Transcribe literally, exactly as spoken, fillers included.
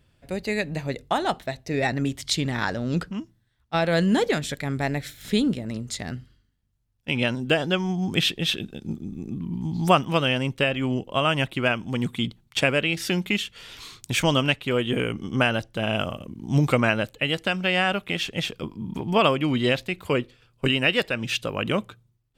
pötyögött, de hogy alapvetően mit csinálunk, hm? arról nagyon sok embernek fingja nincsen. Igen, de, de és, és van, van olyan interjú alany, akivel mondjuk így cseverészünk is, és mondom neki, hogy mellette, munka mellett egyetemre járok, és, és valahogy úgy értik, hogy, hogy én egyetemista vagyok,